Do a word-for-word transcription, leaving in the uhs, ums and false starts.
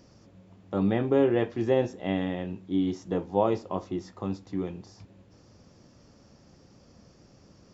A member represents and is the voice of his constituents